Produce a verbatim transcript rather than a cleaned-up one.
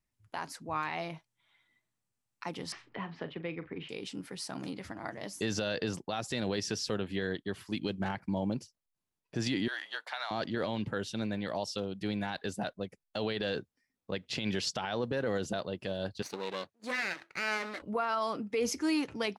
that's why I just have such a big appreciation for so many different artists. Is uh is Last Day in Oasis sort of your your Fleetwood Mac moment? Because you, you're you're kind of your own person, and then you're also doing that. Is that like a way to like change your style a bit, or is that like uh just a way to? Yeah. Um. Well, basically, like